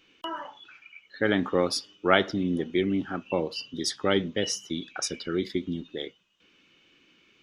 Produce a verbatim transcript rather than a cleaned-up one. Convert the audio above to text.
Helen Cross, writing in the Birmingham Post, described "Bestie" as a "terrific new play".